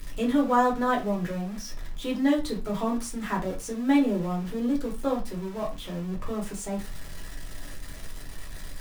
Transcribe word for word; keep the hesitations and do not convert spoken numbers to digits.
In her wild night wanderings, she had noted the haunts and habits of many a one who little thought of a watcher in the poor forsaken.